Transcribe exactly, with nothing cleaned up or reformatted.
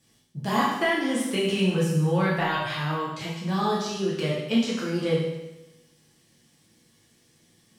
Back then, his thinking was more about how technology would get integrated